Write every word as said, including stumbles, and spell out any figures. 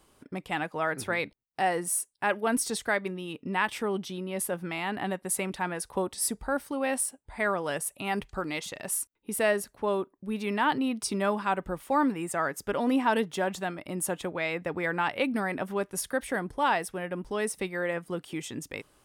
mechanical arts, mm-hmm. right? As at once describing the natural genius of man and at the same time as, quote, superfluous, perilous, and pernicious. He says, quote, we do not need to know how to perform these arts, but only how to judge them in such a way that we are not ignorant of what the scripture implies when it employs figurative locution space.